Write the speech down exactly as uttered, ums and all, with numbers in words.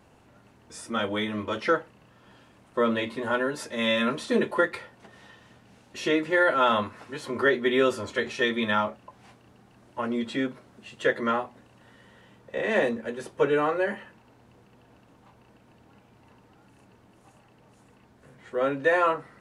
This is my Wade and Butcher from the eighteen hundreds, and I'm just doing a quick shave here. Um, there's some great videos on straight shaving out on YouTube. You should check them out. And I just put it on there. Just run it down.